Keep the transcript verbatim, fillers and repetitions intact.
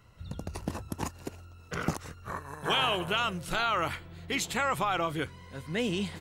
Well done, Thara. He's terrified of you. Of me?